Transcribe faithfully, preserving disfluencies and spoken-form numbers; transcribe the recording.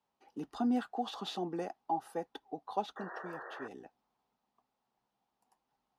Les premières courses ressemblaient en fait au cross-country actuel.